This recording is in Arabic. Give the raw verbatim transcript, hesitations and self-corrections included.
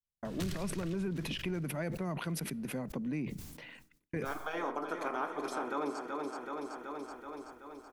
وانت اصلا نازل بتشكيله دفاعيه بتلعب خمسه في الدفاع، طب ليه؟ ايوه برضك انا عارف مدرسه داونز داونز داونز داونز داونز